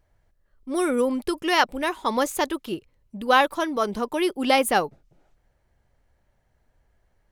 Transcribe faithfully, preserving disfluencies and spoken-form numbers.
মোৰ ৰুমটোক লৈ আপোনাৰ সমস্যাটো কি? দুৱাৰখন বন্ধ কৰি ওলাই যাওক।